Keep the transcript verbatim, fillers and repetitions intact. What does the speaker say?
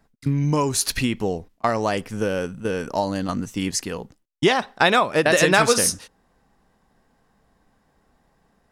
most people are like the the all in on the Thieves Guild. Yeah, I know. That's and that was